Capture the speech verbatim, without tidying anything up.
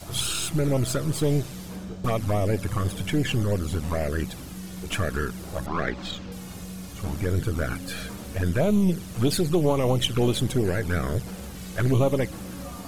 minimum sentencing does not violate the Constitution, nor does it violate the Charter of Rights. So we'll get into that. And then this is the one I want you to listen to right now. And we'll have an